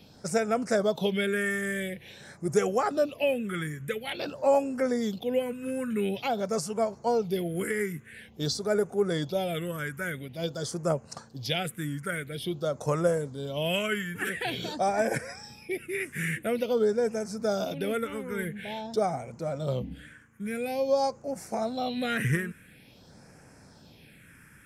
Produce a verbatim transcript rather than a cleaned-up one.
The one and only, the one and only Nkuluamunu, Agatasuka all the way. Isukale Kule Itala, no, I think I should have Justin, I should have Colette. Oh, I'm talking about that's the one and only. Twa, Twa, Nilawa Kufana Mahin.